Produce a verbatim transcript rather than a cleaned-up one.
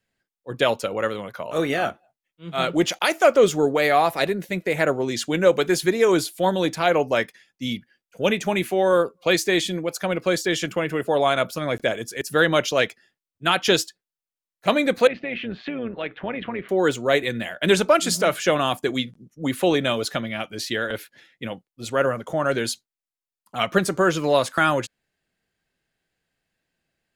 or Delta, whatever they want to call it. Oh, yeah. Mm-hmm. Uh, which I thought those were way off. I didn't think they had a release window, but this video is formally titled like the twenty twenty-four PlayStation, what's coming to PlayStation twenty twenty-four lineup, something like that. It's it's very much like not just coming to PlayStation soon, like twenty twenty-four is right in there. And there's a bunch mm-hmm. of stuff shown off that we we fully know is coming out this year. If, you know, is right around the corner. There's uh, Prince of Persia: The Lost Crown, which